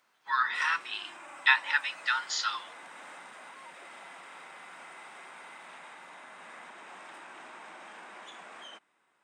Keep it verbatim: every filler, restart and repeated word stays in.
or happy at having done so.